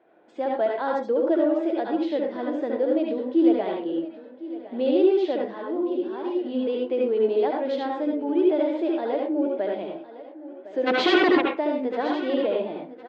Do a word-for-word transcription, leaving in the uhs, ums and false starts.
पर आज दो करोड़ से अधिक श्रद्धालु संगम में डुबकी लगाएंगे। मेले में श्रद्धालुओं की भारी भीड़ देखते हुए मेला प्रशासन पूरी तरह से अलर्ट मोड पर है। सुरक्षा के पुख्ता इंतजाम किए गए हैं।